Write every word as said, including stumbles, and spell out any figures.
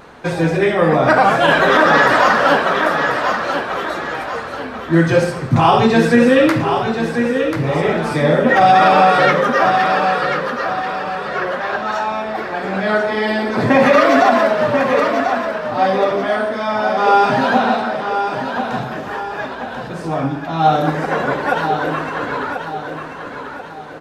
Visiting or what? You're just probably just visiting. Probably just visiting. Okay, I'm scared. Uh, uh, I'm an American. I love America. Uh, this one. Um, um,